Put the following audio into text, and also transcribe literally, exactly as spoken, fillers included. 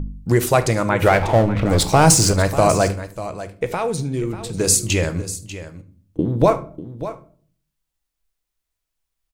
reflecting on my drive home from those classes, and I thought like, I thought like, if I was new to this gym, what, what,